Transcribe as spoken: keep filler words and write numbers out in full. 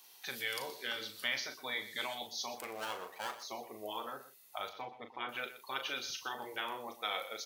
to do is basically good old soap and water, hot soap and water. Uh, soak the clutches, clutches, scrub them down with a, a